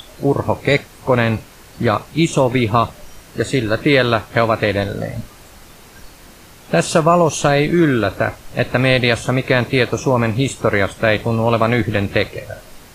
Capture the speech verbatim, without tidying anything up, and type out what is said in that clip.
Urho Kekkonen ja Iso Viha, ja sillä tiellä he ovat edelleen. Tässä valossa ei yllätä, että mediassa mikään tieto Suomen historiasta ei tunnu olevan yhdentekevä.